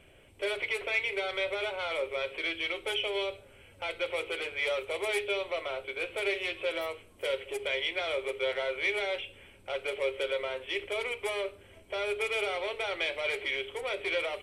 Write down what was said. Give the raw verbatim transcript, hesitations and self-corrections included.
ترافیک سنگین در محور هراز مسیر جنوب به شمال، حد فاصله زیاد تا بایجان و محدود سرهی چلاف، ترافیک سنگین در آزاد قزوین رشت، حد فاصله منجیل تا رودبار، تردد روان در محور فیروزکوه مسیر رفت